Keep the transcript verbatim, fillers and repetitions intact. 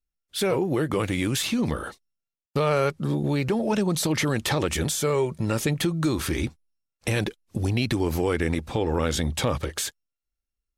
So we're going to use humor. But we don't want to insult your intelligence, so nothing too goofy. And we need to avoid any polarizing topics.